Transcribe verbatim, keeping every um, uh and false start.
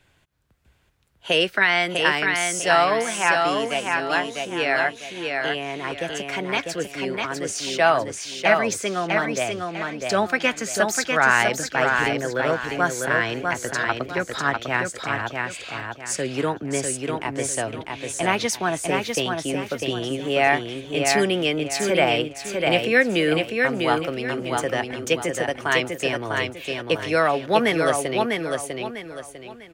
Hey friends, hey I'm friends, so I'm happy so that happy you are that here, here, and I get to connect and with you on this show, show every single every Monday. Single Monday. Don't forget to Don't subscribe, to subscribe by hitting the little plus sign at the top of your podcast app, so you don't miss so you don't an episode. An episode. And I just want to say thank you for being here and tuning in today. And if you're new, if you're new, welcoming you into the Addicted to the Climb family. If you're a woman listening, woman listening.